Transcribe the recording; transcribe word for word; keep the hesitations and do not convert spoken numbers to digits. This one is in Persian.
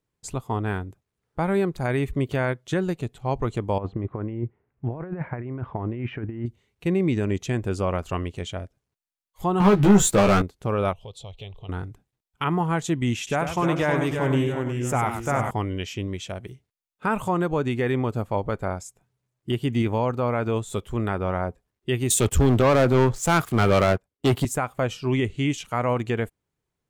مثل خانه‌اند. برایم تعریف می‌کرد جلد کتاب را که باز می‌کنی وارد حریم خانه‌ای شدی که نمی‌دانی چه انتظارت را می‌کشد. خانه‌ها دوست دارند تو را در خود ساکن کنند، اما هرچه بیشتر خانه گردی کنی سخت‌تر خانه نشین می‌شوی. هر خانه با دیگری متفاوت است. یکی دیوار دارد و ستون ندارد، یکی ستون دارد و سقف ندارد، یکی سقفش روی هیچ قرار گرفت